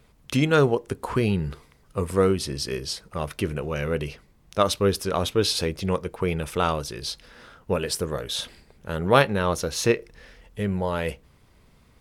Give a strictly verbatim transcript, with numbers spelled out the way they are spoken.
Do you know what the Queen of Roses is? Oh, I've given it away already. That was supposed to. I was supposed to say, do you know what the Queen of Flowers is? Well, it's the rose. And right now, as I sit in my